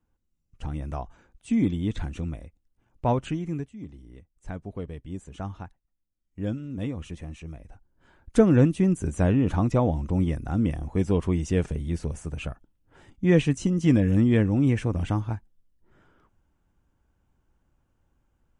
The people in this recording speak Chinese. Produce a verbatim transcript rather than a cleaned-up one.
常言道，距离产生美，保持一定的距离，才不会被彼此伤害。人没有十全十美的，正人君子在日常交往中也难免会做出一些匪夷所思的事儿，越是亲近的人越容易受到伤害。